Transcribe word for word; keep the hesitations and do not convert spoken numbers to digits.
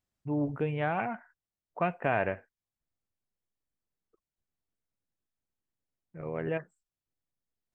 do ganhar com a cara. Olha,